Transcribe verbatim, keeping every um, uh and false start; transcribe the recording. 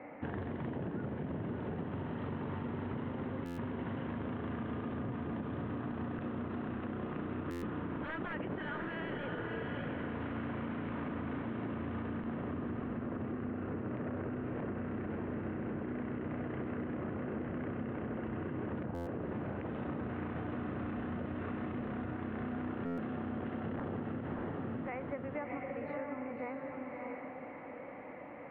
जब भी आप